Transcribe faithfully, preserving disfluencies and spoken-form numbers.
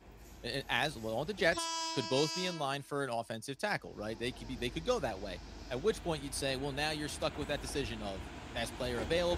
as well, the Jets could both be in line for an offensive tackle, right? They could be, they could go that way. At which point you'd say, well, now you're stuck with that decision of best player available.